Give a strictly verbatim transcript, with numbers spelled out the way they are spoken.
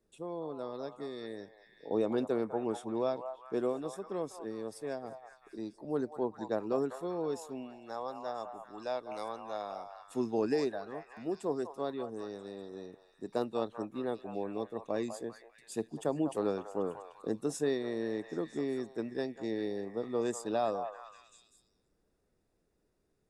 Yo la verdad que obviamente me pongo en su lugar, pero nosotros, eh, o sea, eh, ¿cómo les puedo explicar? Los del Fuego es una banda popular, una banda futbolera, ¿no? Muchos vestuarios de, de, de, de tanto de Argentina como en otros países, se escucha mucho lo del Fuego. Entonces creo que tendrían que verlo de ese lado.